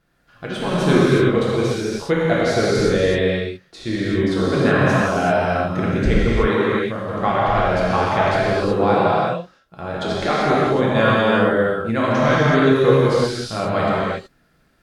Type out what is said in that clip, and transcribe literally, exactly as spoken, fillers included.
I just wanted to post this quick episode today to sort of announce that I'm going to be taking a break from the Product Heads podcast for a little while. Uh, just got to the point now where, you know, I'm trying to really focus uh, my time